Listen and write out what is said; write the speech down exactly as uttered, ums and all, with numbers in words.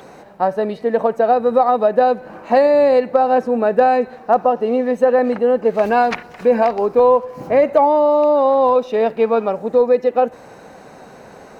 עשה משתה לכל צריו ועבדיו, חיל פרס ומדי, הפרטמים ושרי מדינות לפניו, בהראותו את עושר כבוד מלכותו ואת שחר